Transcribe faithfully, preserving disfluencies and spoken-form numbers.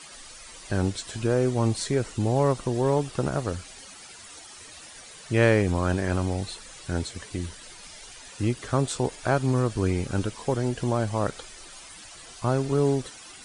and today one seeth more of the world than ever. Yea, mine animals, answered he, ye counsel admirably and according to my heart. I willed